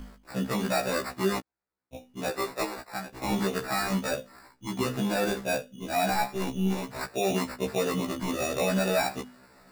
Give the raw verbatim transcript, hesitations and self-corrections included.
some things about their experience. You know, this things kind of change over time, but you get to notice that, you know, an athlete needs four weeks before they need to do that, or another athlete